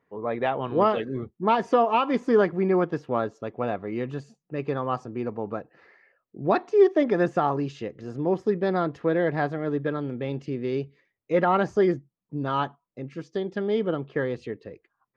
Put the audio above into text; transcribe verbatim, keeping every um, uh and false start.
Well, like that one was like ooh. my. So obviously, like we knew what this was. Like whatever, you're just making Omos unbeatable. But what do you think of this Ali shit? Because it's mostly been on Twitter. It hasn't really been on the main T V. It honestly is not interesting to me, but I'm curious your take.